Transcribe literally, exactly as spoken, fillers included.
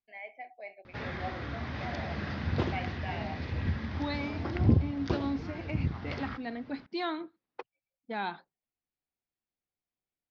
echa el cuento que bueno, entonces, este, la fulana en cuestión, ya.